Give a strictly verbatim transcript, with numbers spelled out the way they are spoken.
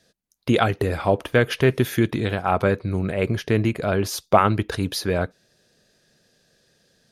Die alte Hauptwerkstätte führte ihre Arbeiten nun eigenständig als Bahnbetriebswerk.